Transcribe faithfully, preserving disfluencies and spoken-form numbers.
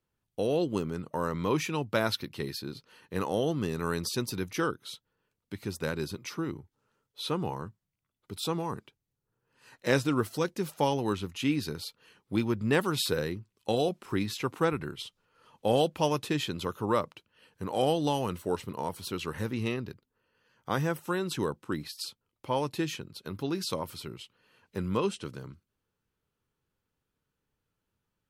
All women are emotional basket cases, and all men are insensitive jerks, because that isn't true. Some are, but some aren't. As the reflective followers of Jesus, we would never say all priests are predators, all politicians are corrupt, and all law enforcement officers are heavy-handed. I have friends who are priests, politicians, and police officers, and most of them